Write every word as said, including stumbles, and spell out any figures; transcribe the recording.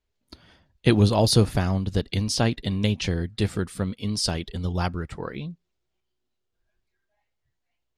It was also found that insight in nature differed from insight in the laboratory.